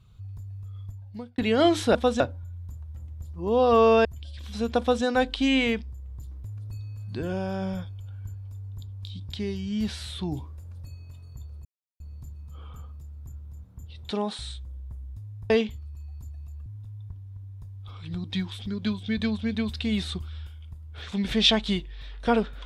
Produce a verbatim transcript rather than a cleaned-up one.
Uma criança? Fazer... Oi, o que você tá fazendo aqui? Ah, que que é isso? Que troço? Ei. Ai, meu Deus, meu Deus, meu Deus, meu Deus, que é isso? Vou me fechar aqui. Cara...